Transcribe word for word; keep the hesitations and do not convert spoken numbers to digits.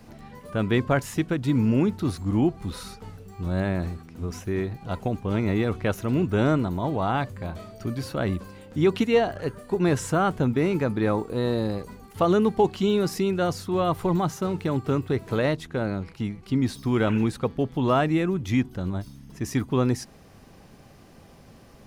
Também participa de muitos grupos, não é, que você acompanha aí, a Orquestra Mundana, Mauaca, tudo isso aí. E eu queria é, começar também, Gabriel, é, falando um pouquinho assim da sua formação, que é um tanto eclética, que, que mistura a música popular e erudita, não é? Você circula nesse